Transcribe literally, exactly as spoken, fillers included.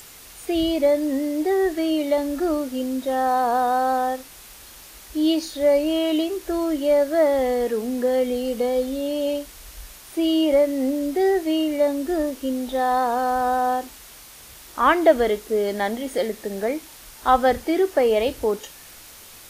சிறந்து விளங்குகின்றார். இஸ்ரவேலின் தூயவர் உங்களிடையே சிறந்து விளங்குகின்றார். ஆண்டவருக்கு நன்றி செலுத்துங்கள், அவர் திருப்பெயரை போற்று.